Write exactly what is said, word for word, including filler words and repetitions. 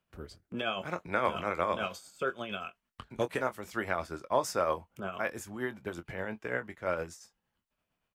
person. No. I don't know. No, not at all. No, certainly not. Okay. Not for Three Houses. Also, no. I, it's weird that there's a parent there because